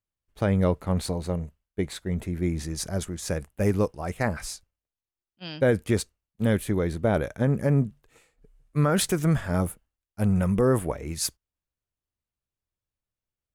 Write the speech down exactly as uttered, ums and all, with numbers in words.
playing old consoles on big screen T Vs is, as we've said, they look like ass. Mm. There's just no two ways about it. And and most of them have a number of ways